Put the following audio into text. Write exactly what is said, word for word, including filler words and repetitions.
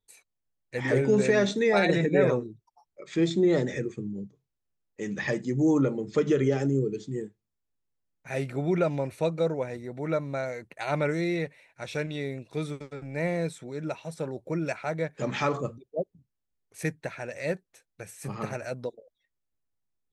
ال حيكون ال فيها شنو القواعد يعني حلو؟ الحلوة. في شنو يعني حلو في الموضوع؟ اللي حيجيبوه لما انفجر يعني ولا شنو يعني؟ هيجيبوه لما انفجر، وهيجيبوه لما عملوا ايه عشان ينقذوا الناس، وايه اللي حصل وكل حاجة. كم حلقة؟ ست حلقات بس، ست اها. حلقات ده.